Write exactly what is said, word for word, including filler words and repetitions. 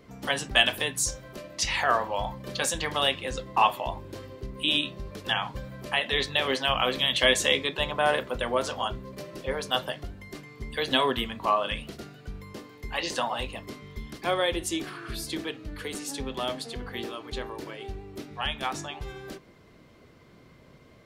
Friends with Benefits, terrible. Justin Timberlake is awful. He, no. I, there's no, there's no, I was going to try to say a good thing about it, but there wasn't one. There was nothing. There was no redeeming quality. I just don't like him. However, I did see Stupid, Crazy Stupid Love, or Stupid Crazy Love, whichever way. Ryan Gosling,